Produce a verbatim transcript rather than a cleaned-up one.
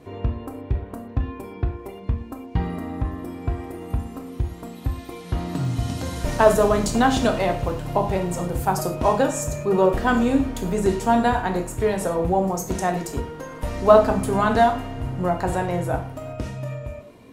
As our international airport opens on the first of August, we welcome you to visit Rwanda and experience our warm hospitality. Welcome to Rwanda, Murakazaneza.